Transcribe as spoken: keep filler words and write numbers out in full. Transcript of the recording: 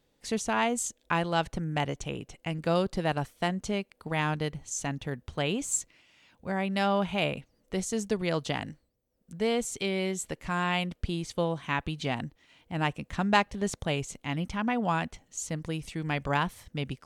exercise, I love to meditate and go to that authentic, grounded, centered place where I know, hey, this is the real Jen. This is the kind, peaceful, happy Jen. And I can come back to this place anytime I want, simply through my breath, maybe